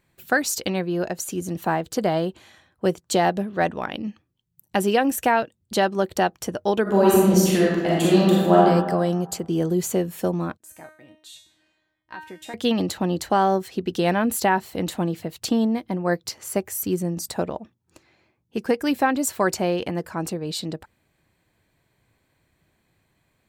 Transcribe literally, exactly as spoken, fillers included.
First interview of Season five today with Jeb Redwine. As a young scout, Jeb looked up to the older boys in his troop and dreamed of one day going to the elusive Philmont Scout Ranch. After trekking in twenty twelve, he began on staff in twenty fifteen and worked six seasons total. He quickly found his forte in the conservation department.